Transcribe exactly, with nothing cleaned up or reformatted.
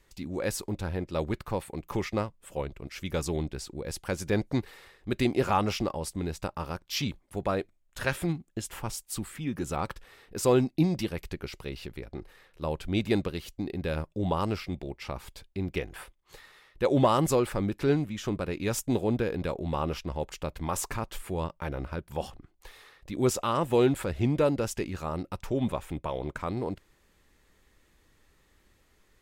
Die U S-Unterhändler Witkoff und Kushner, Freund und Schwiegersohn des U S-Präsidenten, mit dem iranischen Außenminister Araghchi. Wobei Treffen ist fast zu viel gesagt. Es sollen indirekte Gespräche werden, laut Medienberichten in der omanischen Botschaft in Genf. Der Oman soll vermitteln, wie schon bei der ersten Runde in der omanischen Hauptstadt Maskat vor eineinhalb Wochen. Die U S A wollen verhindern, dass der Iran Atomwaffen bauen kann und